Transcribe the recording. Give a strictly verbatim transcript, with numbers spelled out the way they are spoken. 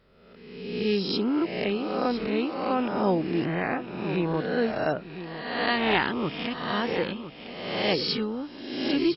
Chính thấy con thấy con hầu bị ngã vì một hơi thở. Ngã một cách quá dễ. Chúa, tôi biết